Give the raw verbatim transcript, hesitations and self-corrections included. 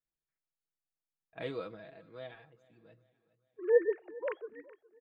ايوه، ما انواع عايز تجيب انهي؟